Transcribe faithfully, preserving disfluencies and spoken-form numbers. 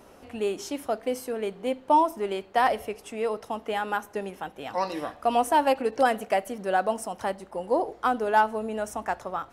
Les chiffres clés sur les dépenses de l'État effectuées au trente et un mars deux mille vingt et un. On y va. Commençons avec le taux indicatif de la Banque centrale du Congo. un dollar vaut mille neuf cent quatre-vingt-un